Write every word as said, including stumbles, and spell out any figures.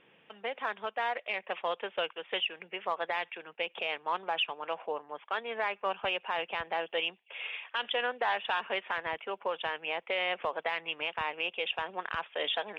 به تنها در ارتفاعات زاگرس جنوبی واقع در جنوب کرمان و شمال هرمزگان این رگبارهای پراکنده رو داریم. همچنان در شهرهای صنعتی و پرجمعیت واقع در نیمه غربی کشورمون افزایش